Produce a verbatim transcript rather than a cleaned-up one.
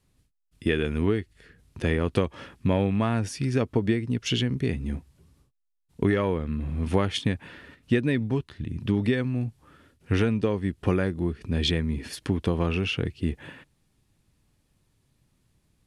Jeden łyk tej oto małomazji zapobiegnie przeziębieniu. Ująłem właśnie jednej butli długiemu rzędowi poległych na ziemi współtowarzyszek i